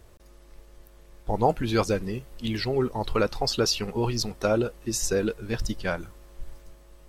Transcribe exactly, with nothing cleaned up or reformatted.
Pendant plusieurs années, il jongle entre la translation horizontale et celle verticale.